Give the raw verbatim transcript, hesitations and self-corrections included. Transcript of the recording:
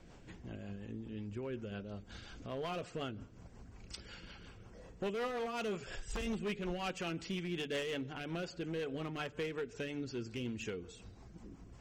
uh, enjoyed that. Uh, a lot of fun. Well, there are a lot of things we can watch on T V today, and I must admit one of my favorite things is game shows.